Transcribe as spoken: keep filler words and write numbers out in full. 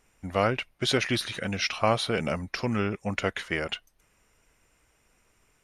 Wald, bis er schließlich eine Straße in einem Tunnel unterquert.